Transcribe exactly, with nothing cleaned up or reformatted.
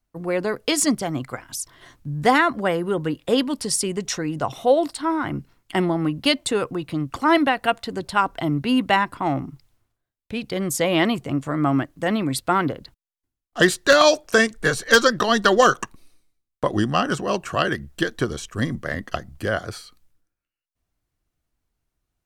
where there isn't any grass. That way we'll be able to see the tree the whole time, and when we get to it, we can climb back up to the top and be back home." Pete didn't say anything for a moment. Then he responded, "I still think this isn't going to work, but we might as well try to get to the stream bank, I guess."